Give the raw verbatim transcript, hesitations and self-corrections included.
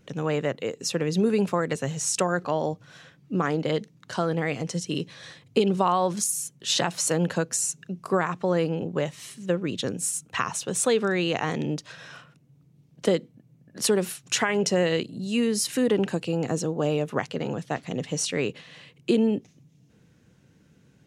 and the way that it sort of is moving forward as a historical-minded culinary entity involves chefs and cooks grappling with the region's past with slavery and the sort of trying to use food and cooking as a way of reckoning with that kind of history. In